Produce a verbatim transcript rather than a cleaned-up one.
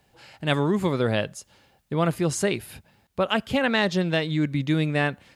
and have a roof over their heads. They want to feel safe. But I can't imagine that you would be doing that